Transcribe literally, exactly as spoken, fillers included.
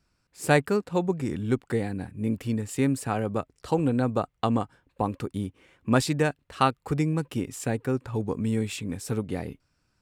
Cycle ꯊꯧꯕꯒꯤ ꯂꯨꯞ ꯀꯌꯥꯅ ꯅꯤꯡꯊꯤꯅ ꯁꯦꯝ ꯁꯥꯔꯕ ꯊꯧꯅꯅꯕ ꯑꯃ ꯄꯥꯡꯊꯣꯛꯏ, ꯃꯁꯤꯗ ꯊꯥꯛ ꯈꯨꯗꯤꯡꯃꯛꯀꯤ ꯁꯥꯏꯀꯜ ꯊꯧꯕ ꯃꯤꯑꯣꯏꯁꯤꯡꯅ ꯁꯔꯨꯛ ꯌꯥꯏ꯫